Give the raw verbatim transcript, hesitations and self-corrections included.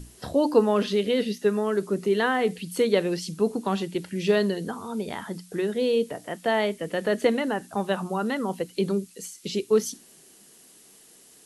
trop comment gérer justement le côté-là et puis tu sais, il y avait aussi beaucoup quand j'étais plus jeune: «Non mais arrête de pleurer, ta ta ta et ta ta ta», tu sais même av envers moi-même en fait et donc c j'ai aussi